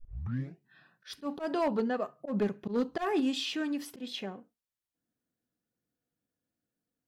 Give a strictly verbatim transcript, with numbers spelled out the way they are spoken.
что подобного оберплута еще не встречал.